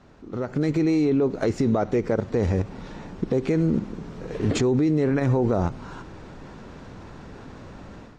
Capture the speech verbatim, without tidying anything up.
रखने के लिए ये लोग ऐसी बातें करते हैं, लेकिन जो भी निर्णय होगा